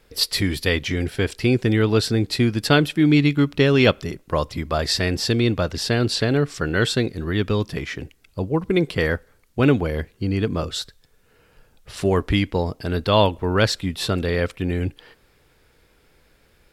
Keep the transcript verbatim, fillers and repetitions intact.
It's Tuesday, June fifteenth, and you're listening to the Times-Review Media Group Daily Update, brought to you by San Simeon by the Sound Center for Nursing and Rehabilitation. Award-winning care when and where you need it most. Four people and a dog were rescued Sunday afternoon